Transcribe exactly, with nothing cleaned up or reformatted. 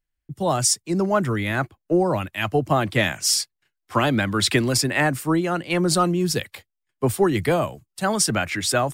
Plus, in the Wondery app or on Apple Podcasts. Prime members can listen ad-free on Amazon Music. Before you go, tell us about yourself